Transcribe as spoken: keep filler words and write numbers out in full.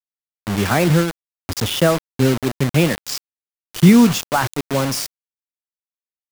And behind her is a shelf filled with containers. Huge plastic ones